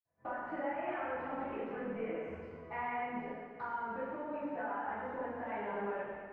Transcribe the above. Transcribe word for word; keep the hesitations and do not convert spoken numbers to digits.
But today our topic is resist, and um, before we start, I just want to say another word of